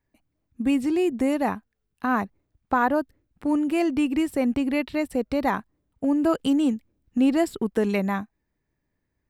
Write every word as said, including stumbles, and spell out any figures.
ᱵᱤᱡᱽᱞᱤᱭ ᱫᱟᱹᱲᱟ ᱟᱨ ᱯᱟᱨᱚᱫᱽ ᱯᱩᱱᱜᱮᱞ degree centigrade ᱨᱮ ᱥᱮᱴᱮᱨᱟ ᱩᱱᱫᱚ ᱤᱧᱤᱧ ᱱᱤᱨᱟᱹᱥ ᱩᱛᱟᱹᱨ ᱞᱮᱱᱟ ᱾